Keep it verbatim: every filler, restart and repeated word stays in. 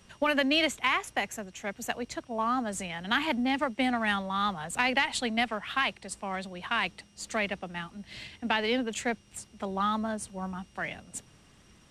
One of the neatest aspects of the trip was that we took llamas in, and I had never been around llamas. I had actually never hiked as far as we hiked straight up a mountain. And by the end of the trip, the llamas were my friends.